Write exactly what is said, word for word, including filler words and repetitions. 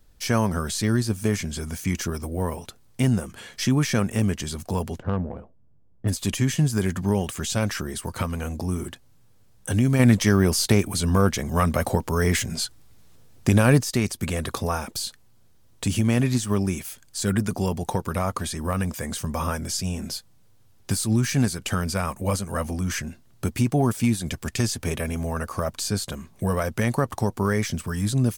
showing her a series of visions of the future of the world. In them, she was shown images of global turmoil. Institutions that had ruled for centuries were coming unglued. A new managerial state was emerging, run by corporations. The United States began to collapse. To humanity's relief, so did the global corporatocracy running things from behind the scenes. The solution, as it turns out, wasn't revolution, but people refusing to participate anymore in a corrupt system, whereby bankrupt corporations were using the